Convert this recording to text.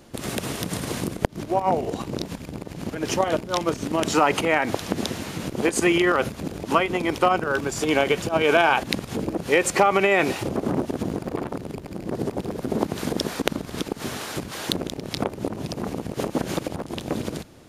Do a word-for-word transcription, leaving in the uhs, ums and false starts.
Whoa! I'm going to try to film this as much as I can. This is a year of lightning and thunder in Massena, I can tell you that. It's coming in.